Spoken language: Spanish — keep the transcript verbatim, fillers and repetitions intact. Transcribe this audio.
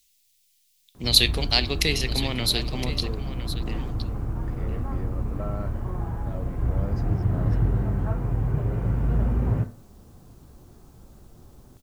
No soy como, algo que dice como no soy como tú. eh, Ok, entiendo la, la última vez que es más que...